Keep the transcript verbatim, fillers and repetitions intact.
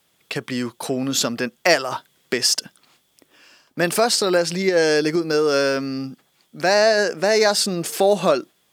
kan blive kronet som den allerbedste. Men først så lad os lige uh, lægge ud med, uh, hvad, hvad er jeres sådan forhold